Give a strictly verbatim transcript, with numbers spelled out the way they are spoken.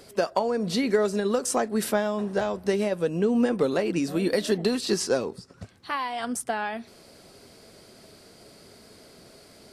The O M G girls, and it looks like we found out they have a new member. Ladies, will you introduce yourselves? Hi, I'm Star.